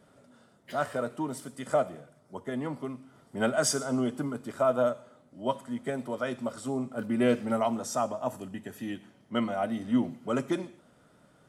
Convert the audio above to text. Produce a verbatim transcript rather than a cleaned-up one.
تأخرت تونس في اتخاذها، وكان يمكن من الأسهل أنه يتم اتخاذها وقت اللي كانت وضعية مخزون البلاد من العملة الصعبة أفضل بكثير مما عليه اليوم. ولكن